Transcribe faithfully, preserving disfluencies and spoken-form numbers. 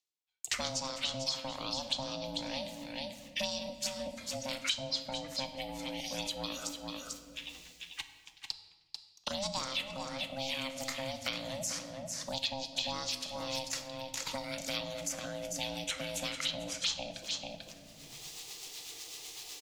Transactions for all time, right? Transactions for the as well. On the dashboard, we have the current balance, which is just like current balance on daily transactions.